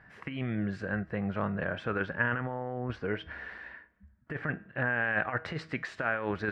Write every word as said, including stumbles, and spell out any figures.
themes and things on there. So there's animals, there's different uh, artistic styles